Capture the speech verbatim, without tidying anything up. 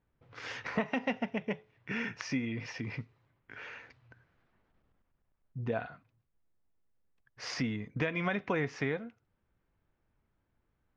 Sí, sí. Ya. Sí. De animales puede ser.